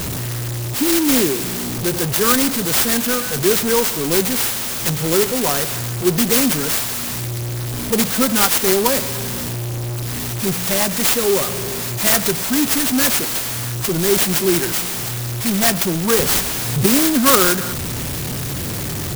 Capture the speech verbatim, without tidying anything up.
He knew that the journey to the center of Israel's religious and political life would be dangerous, but he could not stay away. He had to show up, had to preach his message to the nation's leaders. He had to risk being heard